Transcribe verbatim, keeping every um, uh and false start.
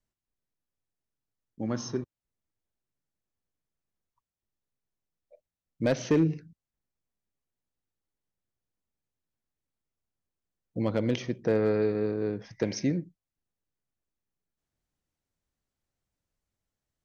ممثل. مثل وما كملش في الت... في التمثيل.